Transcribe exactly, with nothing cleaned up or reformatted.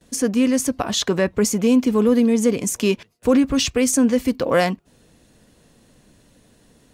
Së dielës së Pashkëve, presidenti Volodymyr Zelenski foli për shpresën dhe fitoren.